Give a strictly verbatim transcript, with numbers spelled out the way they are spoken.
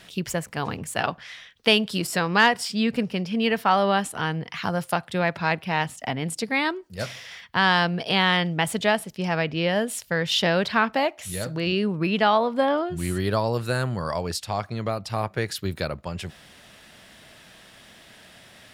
keeps us going. So thank you so much. You can continue to follow us on How the Fuck Do I Podcast at Instagram. Yep. Um, and message us if you have ideas for show topics. Yep. We read all of those. We read all of them. We're always talking about topics. We've got a bunch of